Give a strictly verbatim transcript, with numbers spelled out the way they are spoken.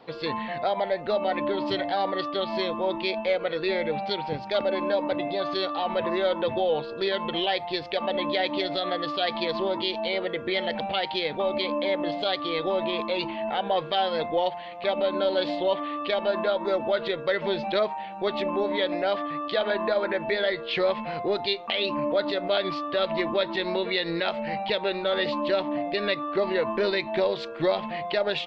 I'm gonna go by the girl saying I'm gonna still say okay, I'm gonna hear the citizens, got by the nobody against it, I'm gonna hear the walls, lear the light kids, got by the guy kids on the side kids, we'll get able to be like a pie kid, we'll get able to side kid, we'll get a I'm a violent wolf, got by no less sloth, got by no watch your buddy for stuff, watch your movie enough, got by no to be like truff, we'll get a watch your button stuff, you watch your movie enough, got by no less stuff, then the grove your Billy Ghost gruff, got by